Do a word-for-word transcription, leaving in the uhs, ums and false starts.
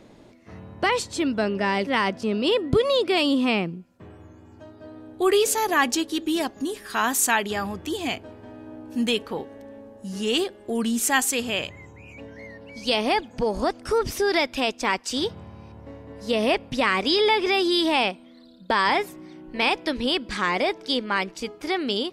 पश्चिम बंगाल राज्य में बुनी गई हैं। उड़ीसा राज्य की भी अपनी खास साड़ियाँ होती हैं। देखो, ये उड़ीसा से है। यह बहुत खूबसूरत है चाची, यह प्यारी लग रही है। बाज, मैं तुम्हें भारत के मानचित्र में